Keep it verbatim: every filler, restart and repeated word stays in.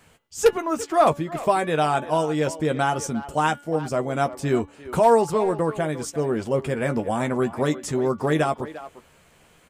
Sipping with Strofe. You can find it on all E S P N Madison platforms. I went up to Carlsville, where Door County Distillery is located, and the winery. Great tour, great opportunity.